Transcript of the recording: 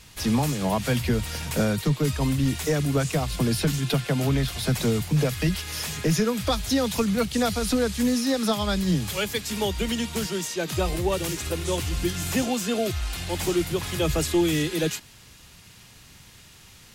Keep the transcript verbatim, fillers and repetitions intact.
Effectivement, mais on rappelle que euh, Toko Ekambi et Aboubacar sont les seuls buteurs camerounais sur cette euh, Coupe d'Afrique. Et c'est donc parti entre le Burkina Faso et la Tunisie, Hamza Ramani. Ouais, effectivement, deux minutes de jeu ici à Garoua, dans l'extrême nord du pays. zéro zéro entre le Burkina Faso et, et la Tunisie.